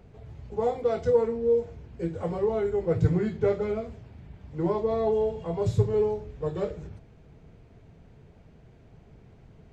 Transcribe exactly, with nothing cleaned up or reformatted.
kubanga ate waliwo amalwaliro nga temuli ddagala ne wabaawo amasomero